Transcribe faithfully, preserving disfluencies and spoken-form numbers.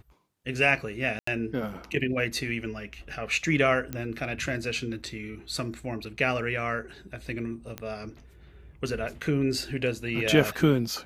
Exactly, yeah, and yeah. giving way to even like how street art then kind of transitioned into some forms of gallery art. I'm thinking of, um, was it uh, Koons who does the... Uh, Jeff Koons,